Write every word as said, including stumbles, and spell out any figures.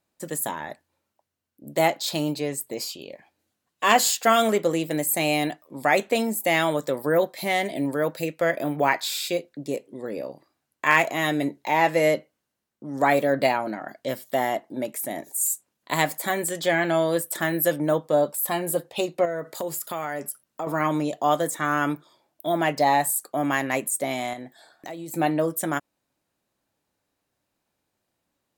to the side. That changes this year. I strongly believe in the saying, write things down with a real pen and real paper and watch shit get real. I am an avid writer downer, if that makes sense. I have tons of journals, tons of notebooks, tons of paper, postcards around me all the time, on my desk, on my nightstand. I use my notes in my